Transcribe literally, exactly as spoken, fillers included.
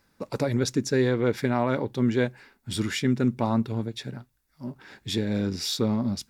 A ta investice je ve finále o tom, že zruším ten plán toho večera. Jo? Že z, z